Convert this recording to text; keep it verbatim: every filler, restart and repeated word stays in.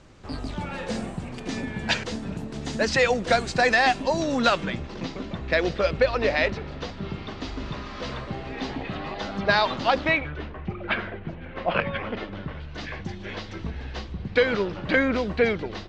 That's it, all go, stay there. Oh, lovely. OK, we'll put a bit on your head. Now, I think... doodle, doodle, doodle.